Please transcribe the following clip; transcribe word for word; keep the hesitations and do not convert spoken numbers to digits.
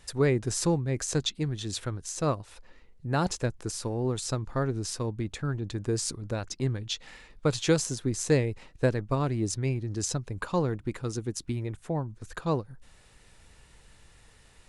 this way the soul makes such images from itself, not that the soul or some part of the soul be turned into this or that image, but just as we say that a body is made into something colored because of its being informed with color.